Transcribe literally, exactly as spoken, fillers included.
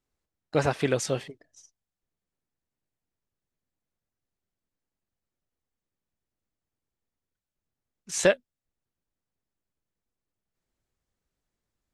Cosas filosóficas. Se-